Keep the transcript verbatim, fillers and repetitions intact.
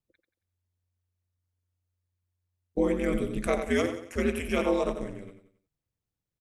Oynuyordu. DiCaprio köle tüccarı olarak oynuyordu.